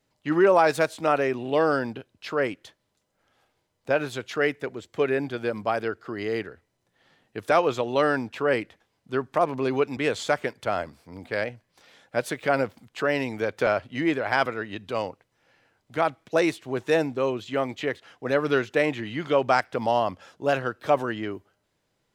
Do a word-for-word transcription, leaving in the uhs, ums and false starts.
You realize that's not a learned trait. That is a trait that was put into them by their Creator. If that was a learned trait, there probably wouldn't be a second time, okay? That's the kind of training that uh, you either have it or you don't. God placed within those young chicks, whenever there's danger, you go back to mom. Let her cover you.